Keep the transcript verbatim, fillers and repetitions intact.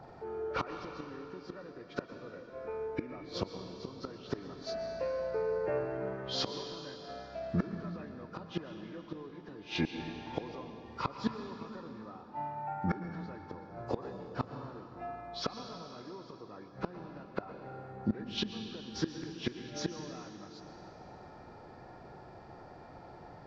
大切に受け継がれてきたことで今そこに存在しています。そのため文化財の価値や魅力を理解し保存活用を図るには文化財とこれに関わるさまざまな要素とが一体になった歴史文化について知る必要があります。